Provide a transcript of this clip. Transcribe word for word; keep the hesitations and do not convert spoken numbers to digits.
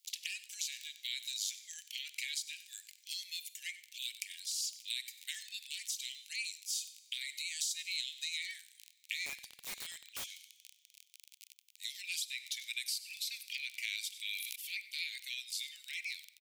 And presented by the Zoomer Podcast Network, home of great podcasts like Marilyn Lightstone Reads, Idea City on the Air, and The Garden Show. You're listening to an exclusive podcast of Fight Back on Zoomer Radio.